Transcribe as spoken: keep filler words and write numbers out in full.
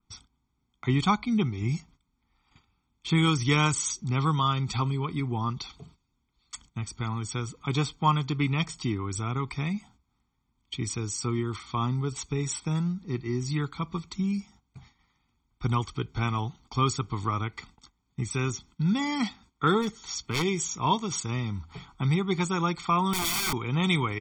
Are you talking to me? She goes, yes, never mind. Tell me what you want. Next panel, he says, I just wanted to be next to you. Is that okay? She says, so you're fine with space then? It is your cup of tea? Penultimate panel, close-up of Ruddock. He says, meh, Earth, space, all the same. I'm here because I like following you. And anyway,